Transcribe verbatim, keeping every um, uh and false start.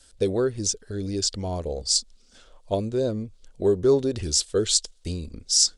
They were his earliest models. On them were builded his first themes.